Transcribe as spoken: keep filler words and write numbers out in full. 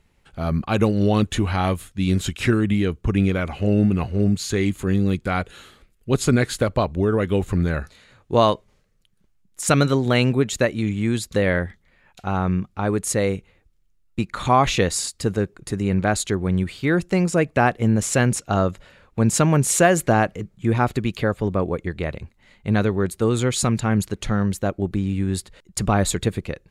Um, I don't want to have the insecurity of putting it at home in a home safe or anything like that. What's the next step up? Where do I go from there? Well, some of the language that you used there, um, I would say be cautious to the to the investor when you hear things like that, in the sense of when someone says that, it, you have to be careful about what you're getting. In other words, those are sometimes the terms that will be used to buy a certificate.